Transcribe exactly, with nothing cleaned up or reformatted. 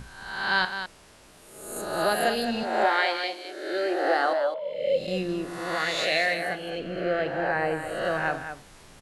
Uh, luckily you run really well. You run errands and you, like, you guys still have